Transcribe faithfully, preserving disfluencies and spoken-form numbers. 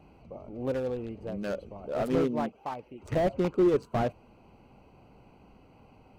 spot. Literally the exact no, same spot. It's I mean, like five feet. Technically, it's five.